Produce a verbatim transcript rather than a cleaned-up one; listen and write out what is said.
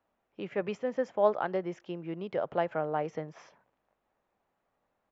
If your businesses falls under this scheme, you need to apply for a license.